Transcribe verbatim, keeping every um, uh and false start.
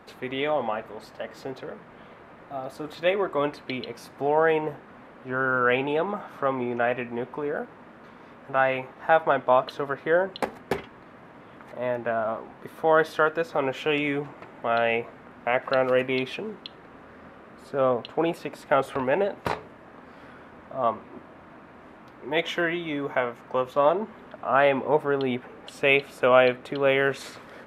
Video on Michael's Tech Center. Uh, so today we're going to be exploring uranium from United Nuclear, and I have my box over here, and uh, before I start this I want to show you my background radiation. So twenty-six counts per minute. Um, make sure you have gloves on. I am overly safe, so I have two layers